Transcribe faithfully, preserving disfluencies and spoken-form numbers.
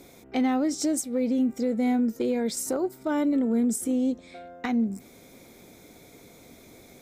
and I was just reading through them. They are so fun and whimsy, and